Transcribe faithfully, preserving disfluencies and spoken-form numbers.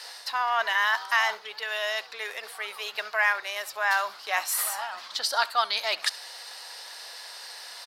Tana, and we do a gluten-free vegan brownie as well, yes. Wow. Just, I can't eat eggs.